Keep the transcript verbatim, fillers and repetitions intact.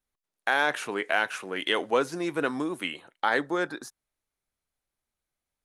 Actually, actually, it wasn't even a movie. I would